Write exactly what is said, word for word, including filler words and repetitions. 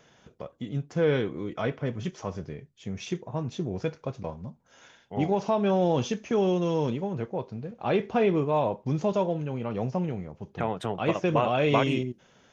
인텔 아이 파이브 십사 세대 지금 십, 한 십오 세대까지 나왔나? 이거 어, 사면 씨피유는 이거면 될 것 같은데? 아이 파이브가 문서 작업용이랑 영상용이야 보통. 잠깐만, 잠깐만, 마, 아이 세븐, 마, 말이, 아이